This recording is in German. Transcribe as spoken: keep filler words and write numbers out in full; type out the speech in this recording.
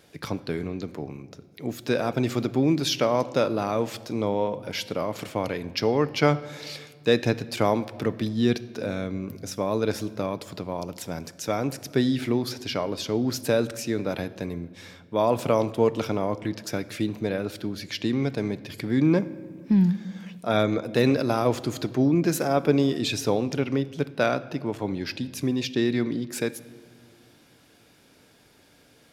die Kantone und den Bund. Auf der Ebene der Bundesstaaten läuft noch ein Strafverfahren in Georgia. Dort hat Trump probiert, ähm, das Wahlresultat der Wahlen zwanzig zwanzig zu beeinflussen. Das war alles schon ausgezählt und er hat dann im Wahlverantwortlichen angerufen und gesagt, find mir elftausend Stimmen, damit ich gewinne. Hm. Ähm, dann läuft auf der Bundesebene ist ein Sonderermittler tätig, der vom Justizministerium eingesetzt